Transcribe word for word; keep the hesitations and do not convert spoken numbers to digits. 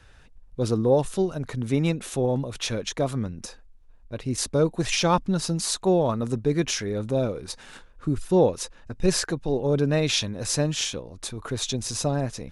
was a lawful and convenient form of church government, but he spoke with sharpness and scorn of the bigotry of those who thought episcopal ordination essential to a Christian society.